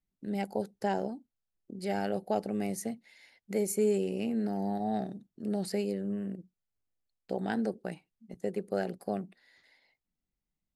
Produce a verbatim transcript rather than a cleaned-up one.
me ha costado. Ya a los cuatro meses decidí no, no seguir mm, tomando pues este tipo de alcohol.